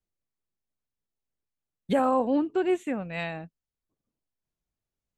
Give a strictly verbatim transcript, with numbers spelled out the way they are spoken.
いやー、本当ですよね。